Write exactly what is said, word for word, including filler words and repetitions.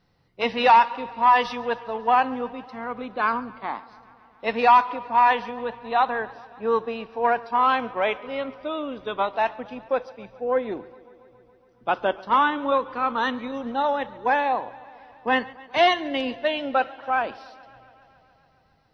If he occupies you with the one, you'll be terribly downcast. If he occupies you with the other, you'll be for a time greatly enthused about that which he puts before you. But the time will come, and you know it well, when anything but Christ